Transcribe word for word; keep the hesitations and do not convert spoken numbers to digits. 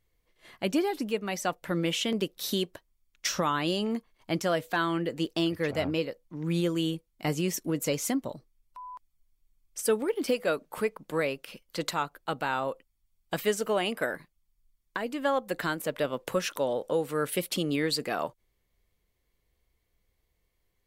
I did have to give myself permission to keep trying until I found the anchor that made it really, as you would say, simple. So we're going to take a quick break to talk about a physical anchor. I developed the concept of a push goal over fifteen years ago.